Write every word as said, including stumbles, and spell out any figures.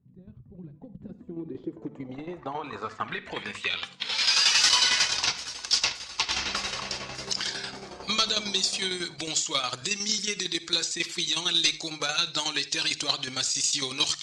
Pour la cooptation des chefs coutumiers dans les assemblées provinciales. Madame, Messieurs, bonsoir. Des milliers de déplacés fuyant les combats dans le territoire de Massissi au Nord